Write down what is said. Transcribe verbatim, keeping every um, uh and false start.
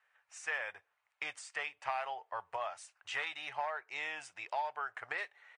said it's state title or bust. J D. Hart is the Auburn commit.